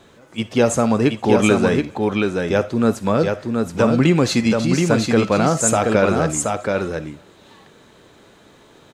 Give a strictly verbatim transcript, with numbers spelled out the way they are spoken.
इतिहासामध्ये कोरले जाईल कोरले जाईल यातूनच मग यातूनच दमडी मशिदीची संकल्पना साकार झाली साकार झाली